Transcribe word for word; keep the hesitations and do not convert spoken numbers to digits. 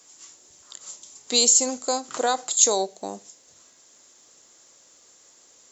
песенка про пчелку